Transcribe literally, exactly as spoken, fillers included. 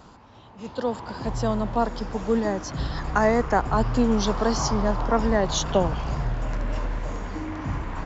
Ветровка хотела на парке погулять, а это а ты уже просили отправлять что